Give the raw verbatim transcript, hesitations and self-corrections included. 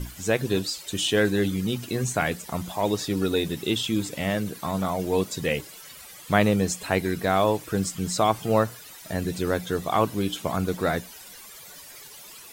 executives to share their unique insights on policy-related issues and on our world today. My name is Tiger Gao, Princeton sophomore, and the Director of Outreach for undergrad.